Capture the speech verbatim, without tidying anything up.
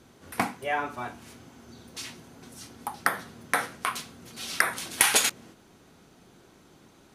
Yeah, I'm fine.